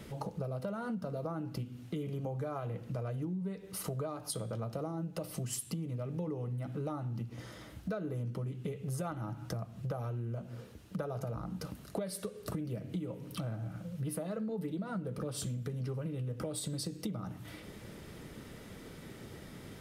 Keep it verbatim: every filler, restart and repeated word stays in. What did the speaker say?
dall'Atalanta, davanti Eli Mogale dalla Juve, Fugazzola dall'Atalanta, Fustini dal Bologna, Landi dall'Empoli e Zanatta dal, dall'Atalanta. Questo quindi è, io eh, mi fermo, vi rimando ai prossimi impegni giovanili nelle prossime settimane.